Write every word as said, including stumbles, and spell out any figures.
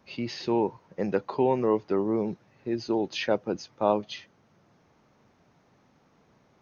He saw, in the corner of the room, his old shepherd's pouch.